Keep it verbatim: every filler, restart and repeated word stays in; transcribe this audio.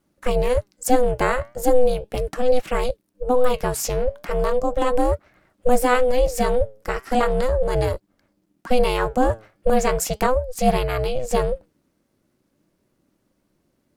ओंखायनो जों दा जोंनि बेंटलनिफ्राय बङाइगावसिम थांनांगौब्लाबो मोजाङै जों गाखोलांनो मोनो। फैनायावबो मोजां सिटआव जिरायनानै जों